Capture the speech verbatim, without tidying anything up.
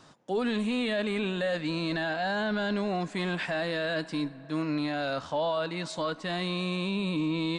قل هي للذين آمنوا في الحياة الدنيا خالصة